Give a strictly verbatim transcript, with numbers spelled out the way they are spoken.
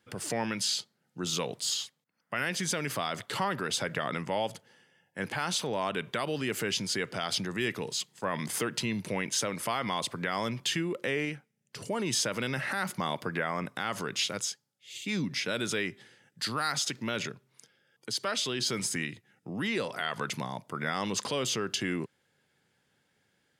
performance results. By nineteen seventy-five, Congress had gotten involved and passed a law to double the efficiency of passenger vehicles from thirteen point seven five miles per gallon to a twenty-seven point five mile per gallon average. That's huge. That is a drastic measure, especially since the real average mile per gallon was closer to